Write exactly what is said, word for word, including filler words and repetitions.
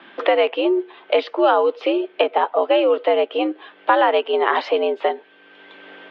Urterekin, eskua utzi eta hogei urterekin palarekin hasi nintzen.